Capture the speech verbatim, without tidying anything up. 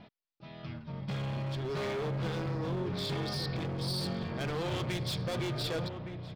To the open road she skips, an old beach buggy chugs.